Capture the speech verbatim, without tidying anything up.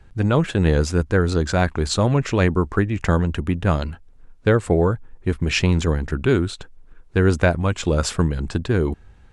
The notion is that there is exactly so much labor predetermined to be done. Therefore, if machines are introduced, there is that much less for men to do.